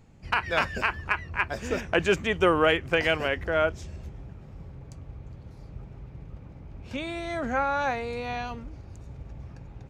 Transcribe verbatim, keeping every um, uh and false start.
No. I just need the right thing on my crotch. Here I am.